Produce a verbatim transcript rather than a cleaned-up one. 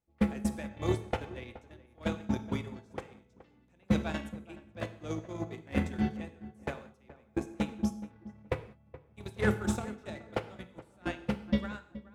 I'd spent most of the day tinfoiling the Guido's stage, pinning the band's eight-bit logo behind your kit and sellotaping the tapes. He was here for sound check, but no sign. Grant